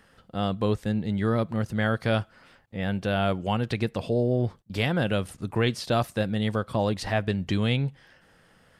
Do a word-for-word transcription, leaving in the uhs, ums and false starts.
uh, both in, in Europe, North America, and uh, wanted to get the whole gamut of the great stuff that many of our colleagues have been doing